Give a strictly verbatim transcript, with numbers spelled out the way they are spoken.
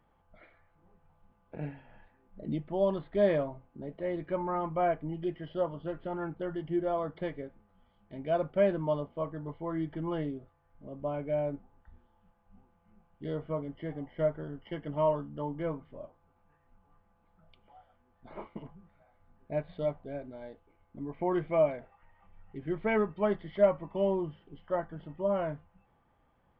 and you pull on the scale, and they tell you to come around back, and you get yourself a six hundred thirty-two dollar ticket, and gotta pay the motherfucker before you can leave. Well, by God, you're a fucking chicken chucker, chicken hauler, don't give a fuck. That sucked that night. Number forty-five. If your favorite place to shop for clothes is Tractor Supply,